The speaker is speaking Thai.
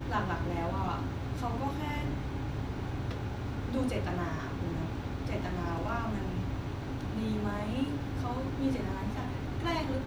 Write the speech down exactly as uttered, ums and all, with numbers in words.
หลักๆแล้วอ่ะเขาก็แค่ดูเจตนานะเจตนาว่ามันดีไหมเขามีเจตนาที่จะแกล้งหรือ